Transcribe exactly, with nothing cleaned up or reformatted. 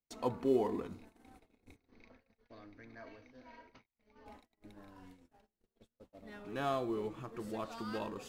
a Borland. Hold on, bring that with it. And then just put that on. Now we'll have to watch the water